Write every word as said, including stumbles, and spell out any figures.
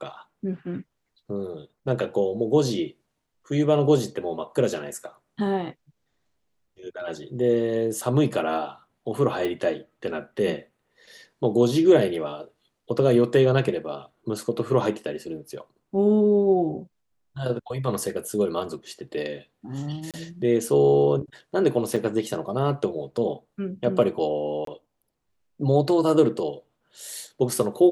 か、うんうん、なんかこうもうごじ、冬場のごじってもう真っ暗じゃないですか。はい。じゅうしちじで寒いからお風呂入りたいってなって、もうごじぐらいにはお互い予定がなければ息子と風呂入ってたりするんですよ。おー。なのでもう今の生活すごい満足してて、で、そう、なんでこの生活できたのかなって思うと、うんうん、やっぱりこう、元をたどると、僕その高